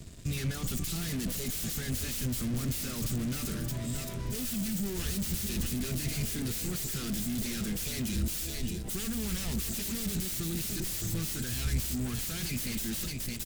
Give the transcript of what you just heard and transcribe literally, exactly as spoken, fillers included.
the amount of time it takes to transition from one cell to another. Those of you who are interested can go digging through the source code to view the other changes. For everyone else, just know that this release gets closer to having some more exciting features.